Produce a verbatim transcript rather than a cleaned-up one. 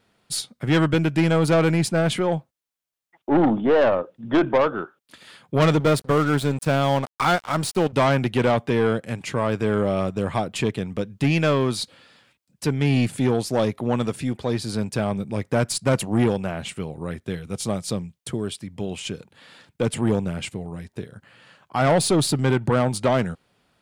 Have you ever been to Dino's out in East Nashville? Ooh, yeah. Good burger. One of the best burgers in town. I, I'm still dying to get out there and try their uh, their hot chicken. But Dino's, to me, feels like one of the few places in town that, like, that's that's real Nashville right there. That's not some touristy bullshit. That's real Nashville right there. I also submitted Brown's Diner.